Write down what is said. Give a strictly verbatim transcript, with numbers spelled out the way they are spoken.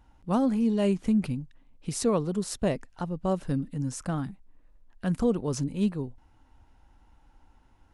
While he lay thinking, he saw a little speck up above him in the sky, and thought it was an eagle.